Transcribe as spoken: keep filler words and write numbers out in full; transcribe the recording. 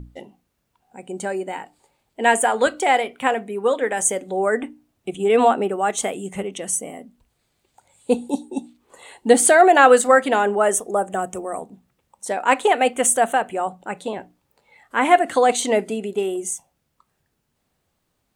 I can tell you that. And as I looked at it, kind of bewildered, I said, Lord, if you didn't want me to watch that, you could have just said. The sermon I was working on was Love Not the World. So I can't make this stuff up, y'all. I can't. I have a collection of D V Ds.